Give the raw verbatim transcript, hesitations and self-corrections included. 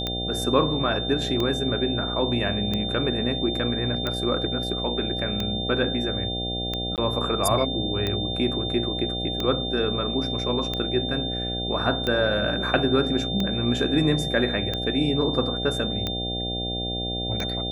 بس برضه ما قدرش يوازن ما بين حبي، يعني انه يكمل هناك ويكمل هنا في نفس الوقت بنفس الحب اللي كان بدأ بيه زمان، اللي هو فخر صح. العرب و- وكيت وكيت وكيت وكيت. الواد مرموش ما شاء الله شاطر جدا، وحتى لحد دلوقتي مش مش قادرين نمسك عليه حاجه، فدي نقطه تحتسب ليه. عندك حق.